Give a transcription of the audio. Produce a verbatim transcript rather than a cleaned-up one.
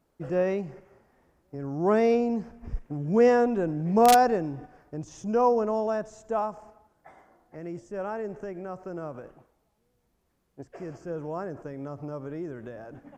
day in rain and wind and mud and, and snow and all that stuff. And he said, I didn't think nothing of it. This kid says, well, I didn't think nothing of it either, Dad.